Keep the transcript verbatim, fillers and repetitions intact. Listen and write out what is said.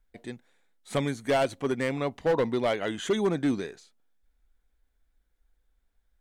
Some of these guys put their name in a portal and be like, are you sure you want to do this?